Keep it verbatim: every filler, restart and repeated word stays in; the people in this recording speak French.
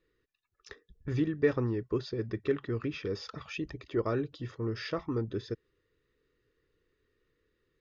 Villebernier possède quelques richesses architecturales qui font le charme de cette commune.